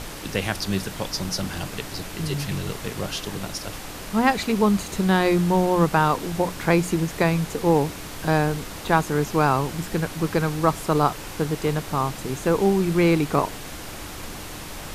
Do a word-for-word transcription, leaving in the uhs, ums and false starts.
they have to move the plots on somehow, but it was a, it did feel a little bit rushed, all of that stuff. I actually wanted to know more about what Tracy was going to, or um, Jazza as well, was going to, we're going to rustle up for the dinner party. So all we really got